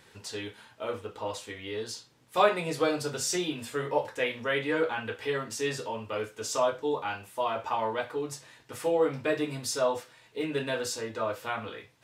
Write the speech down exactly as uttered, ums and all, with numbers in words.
to over the past few years. Finding his way onto the scene through Octane Radio and appearances on both Disciple and Firepower Records before embedding himself in the Never Say Die family.